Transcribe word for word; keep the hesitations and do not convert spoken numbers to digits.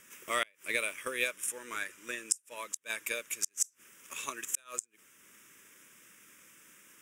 Alright, I gotta hurry up before my lens fogs back up because it's one hundred thousand